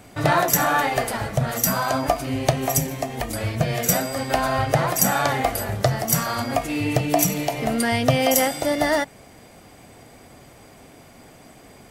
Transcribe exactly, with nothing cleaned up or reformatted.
मैंने रत्न